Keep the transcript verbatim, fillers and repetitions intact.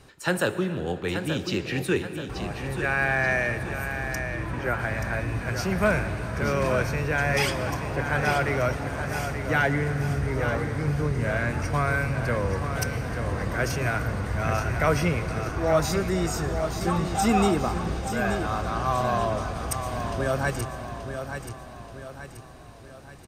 参赛规模为历届之最。现在就是很很很兴奋，就现在就看到这个亚运这个运动员穿就就很开心啊，很啊很高兴。我是第一次，尽尽力吧，尽力啊，然后不要太紧，不要太紧。